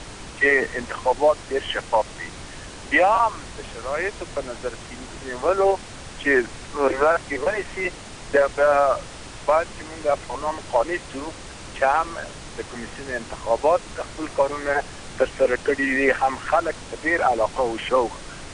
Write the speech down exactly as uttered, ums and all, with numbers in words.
که انتخابات ډیر شفاف وي. بیا هم د شرایطو په نظر کې نیولو چې ضرورت کې ونیسي د باید چې موږ افغانان قانع شو چې هم د کمیسیون انتخابات خپل کارونه ترسره کړي دي، هم خلک په ډېر علاقه او شوق